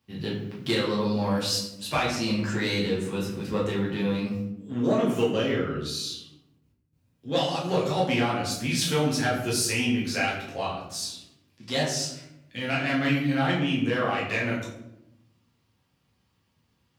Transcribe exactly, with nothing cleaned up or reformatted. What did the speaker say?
to get a little more s- spicy and creative with with what they were doing. One of the layers. Well, look, I'll be honest. These films have the same exact plots, Yes. and I, I mean, and I mean they're identical.